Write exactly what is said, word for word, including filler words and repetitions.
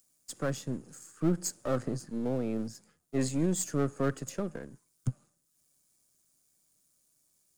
The expression "fruits of his loins" is used to refer to children.